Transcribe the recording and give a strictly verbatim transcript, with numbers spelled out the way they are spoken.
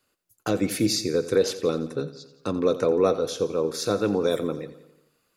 Edifici de tres plantes amb la teulada sobrealçada modernament.